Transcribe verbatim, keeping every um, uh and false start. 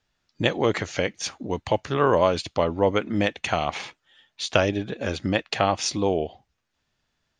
Network effects were popularized by Robert Metcalfe, stated as Metcalfe's law.